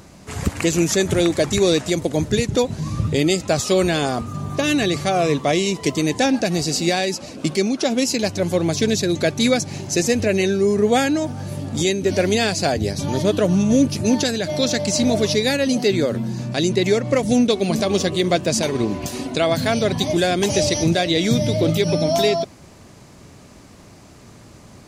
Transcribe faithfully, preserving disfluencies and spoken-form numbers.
que es un centro educativo de tiempo completo en esta zona tan alejada del país, que tiene tantas necesidades y que muchas veces las transformaciones educativas se centran en lo urbano y en determinadas áreas. Nosotros much, muchas de las cosas que hicimos fue llegar al interior, al interior profundo como estamos aquí en Baltasar Brum, trabajando articuladamente secundaria y U T U con tiempo completo.